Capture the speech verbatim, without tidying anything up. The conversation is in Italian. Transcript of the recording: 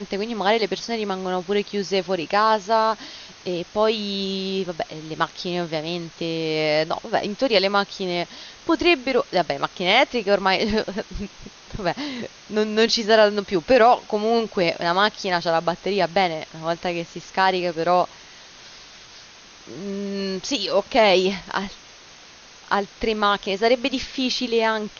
quindi magari le persone rimangono pure chiuse fuori casa e poi, vabbè, le macchine ovviamente, no, vabbè, in teoria le macchine potrebbero, vabbè, macchine elettriche ormai, vabbè, non, non ci saranno più, però comunque una macchina c'ha la batteria, bene, una volta che si scarica però, mm, sì, ok, al- altre macchine, sarebbe difficile anche